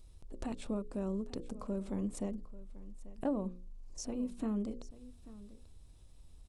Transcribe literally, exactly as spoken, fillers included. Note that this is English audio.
The Patchwork Girl looked at the clover and said, "Oh, so you found it."